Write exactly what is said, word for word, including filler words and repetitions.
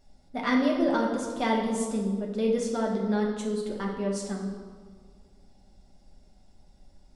The amiable artist carried his sting, but Ladislaw did not choose to appear stern.